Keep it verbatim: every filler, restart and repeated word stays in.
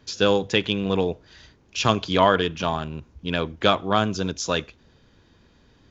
still taking little chunky yardage on, you know, gut runs, and it's like,